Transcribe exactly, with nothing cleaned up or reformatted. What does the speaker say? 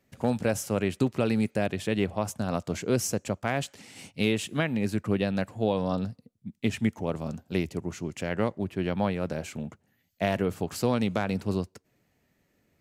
kompresszor és dupla limiter és egyéb használatos összecsapást, és megnézzük, hogy ennek hol van és mikor van létjogosultsága, úgyhogy a mai adásunk erről fog szólni. Bálint hozott